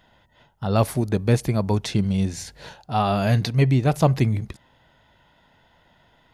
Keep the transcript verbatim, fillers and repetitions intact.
Alafu, the best thing about him is, uh, and maybe that's something